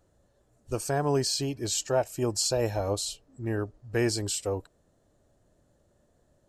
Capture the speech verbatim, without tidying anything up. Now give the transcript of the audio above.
The family seat is Stratfield Saye House, near Basingstoke.